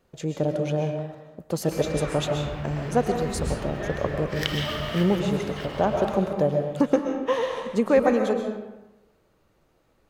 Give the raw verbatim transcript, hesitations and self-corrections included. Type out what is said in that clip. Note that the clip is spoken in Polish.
w literaturze, to serdecznie zapraszam za tydzień w sobotę przed odbiorniki. Nie mówi się już tak, prawda? Przed komputerem. Dziękuję Pani Grzegorz.